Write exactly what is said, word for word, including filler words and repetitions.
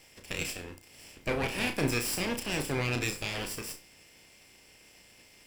But what happens is sometimes when one of these viruses